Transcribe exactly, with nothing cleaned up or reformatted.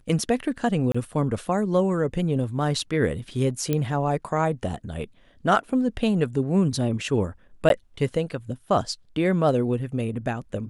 Inspector Cutting would have formed a far lower opinion of my spirit if he had seen how I cried that night, not from the pain of the wounds, I am sure, but to think of the fuss dear mother would have made about them.